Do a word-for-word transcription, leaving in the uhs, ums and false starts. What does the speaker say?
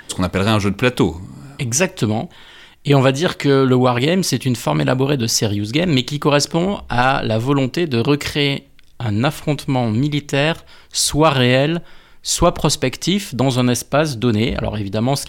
ce qu'on appellerait un jeu de plateau. Exactement. Et on va dire que le wargame, c'est une forme élaborée de serious game, mais qui correspond à la volonté de recréer un affrontement militaire, soit réel, soit prospectif, dans un espace donné. Alors évidemment, ce